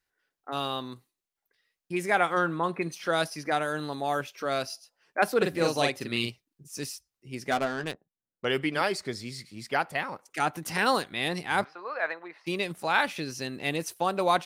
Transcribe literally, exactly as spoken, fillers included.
Um, he's got to earn Monken's trust. He's got to earn Lamar's trust. That's what it feels like to me. It's just he's got to earn it. But it'd be nice because he's he's got talent. Got the talent, man. Absolutely. I think we've seen it in flashes, and and it's fun to watch